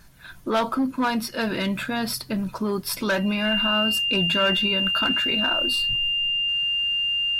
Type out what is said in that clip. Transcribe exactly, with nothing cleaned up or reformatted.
Local points of interest include Sledmere House, a Georgian country house.